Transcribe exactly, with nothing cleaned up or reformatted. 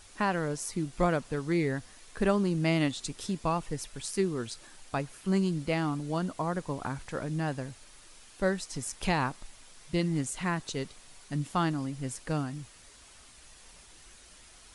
Hatteras, who brought up the rear, could only manage to keep off his pursuers by flinging down one article after another, first his cap, then his hatchet, and finally his gun.